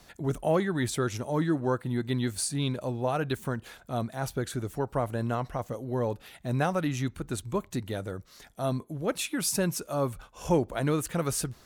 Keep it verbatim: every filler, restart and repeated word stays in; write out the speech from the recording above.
With all your research and all your work, and you again, you've seen a lot of different um, aspects of the for-profit and nonprofit world. And now that as you put this book together, um, what's your sense of hope? I know that's kind of a sub-